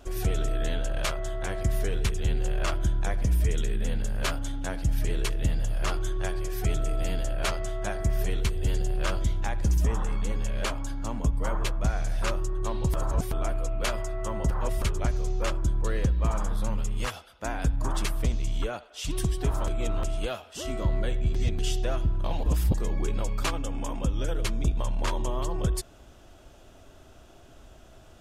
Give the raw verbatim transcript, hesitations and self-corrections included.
Feel it in the air, I can feel it in the air, I can feel it in the air, I can feel it in the air, I can feel it in the air, I can feel it in the air, I can feel it in the air. I'ma grab her by her hair, I'ma fuck her like a bell, I'ma fuck her like a bell. Red bottoms on her, yeah, buy a Gucci Fendi, yeah. She too stiff for getting her, yeah. She gon' make me get in the step. I'ma fuck her with no condom, I'ma let her meet my mama, I'ma